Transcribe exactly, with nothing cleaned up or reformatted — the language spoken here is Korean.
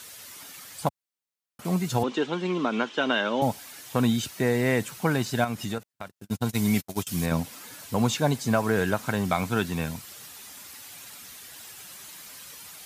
쫑디 저번주에 선생님 만났잖아요. 저는 이십 대에 초콜릿이랑 디저트 가르쳐준 선생님이 보고 싶네요. 너무 시간이 지나버려 연락하려니 망설여지네요.